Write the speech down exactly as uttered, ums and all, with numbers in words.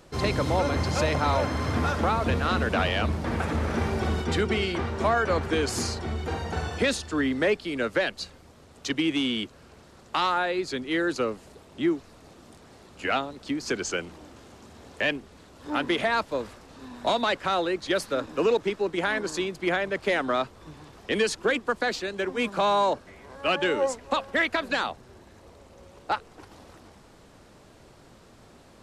Take a moment to say how proud and honored I am to be part of this history-making event, to be the eyes and ears of you, John Q. Citizen. And on behalf of all my colleagues, yes, the, the little people behind the scenes, behind the camera, in this great profession that we call the news. Oh, here he comes now.